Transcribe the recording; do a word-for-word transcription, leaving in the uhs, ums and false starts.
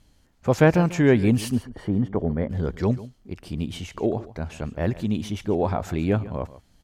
Forfatteren Thøger Jensens seneste roman hedder Jung, et kinesisk ord, der som alle kinesiske ord har flere og